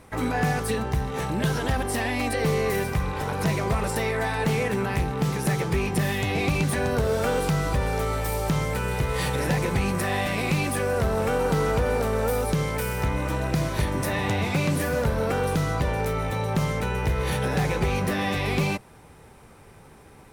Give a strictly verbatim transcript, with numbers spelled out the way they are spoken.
Imagine nothing ever changes. I think I'm gonna stay right here tonight, cause that could be dangerous. Cause that could be dangerous. Dangerous. That could be dangerous.